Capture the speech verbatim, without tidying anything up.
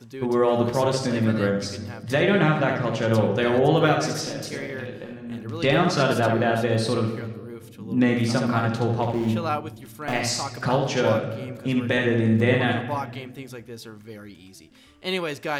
who were all the Protestant immigrants, they don't have that culture at all. They're all about success. And the downside of that, without their sort of maybe some kind of tall poppy culture embedded in their name. Block game, things like this are very easy. Anyways, guys.